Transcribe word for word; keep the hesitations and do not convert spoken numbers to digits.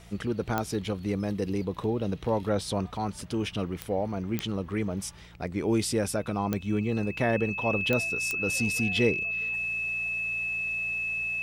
include the passage of the amended labor code and the progress on constitutional reform and regional agreements like the O E C S Economic Union and the Caribbean Court of Justice, the C C J.